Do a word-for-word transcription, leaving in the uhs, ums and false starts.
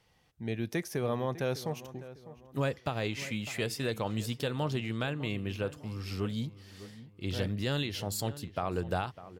Mais le texte est vraiment intéressant, je trouve. Ouais, pareil, je suis, je suis assez d'accord. Musicalement, j'ai du mal, mais, mais je la trouve jolie. Et j'aime bien les chansons qui parlent d'art.